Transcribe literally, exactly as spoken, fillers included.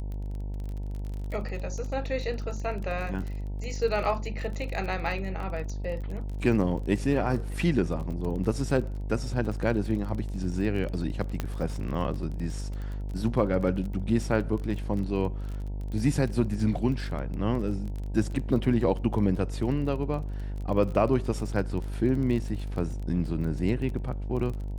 Okay, das ist natürlich interessant. Da Ja. siehst du dann auch die Kritik an deinem eigenen Arbeitsfeld, ne? Genau, ich sehe halt viele Sachen so und das ist halt, das ist halt das Geile, deswegen habe ich diese Serie, also ich habe die gefressen, ne? Also die ist super geil, weil du, du gehst halt wirklich von so, du siehst halt so diesen Grundschein, ne? Es, es gibt natürlich auch Dokumentationen darüber, aber dadurch, dass das halt so filmmäßig vers- in so eine Serie gepackt wurde,